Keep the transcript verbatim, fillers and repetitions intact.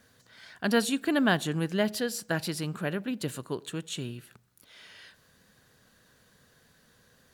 And as you can imagine, with letters, that is incredibly difficult to achieve.